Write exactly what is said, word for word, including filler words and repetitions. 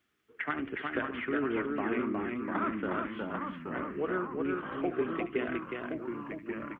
trying to step through the buying process. What are what are hoping to get?